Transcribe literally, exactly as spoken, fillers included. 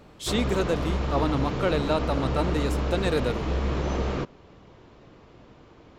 ಶೀಘ್ರದಲ್ಲಿ ಅವನ ಮಕ್ಕಳೆಲ್ಲ ತಮ್ಮ ತಂದೆಯ ಸುತ್ತ ನೆರೆದರು.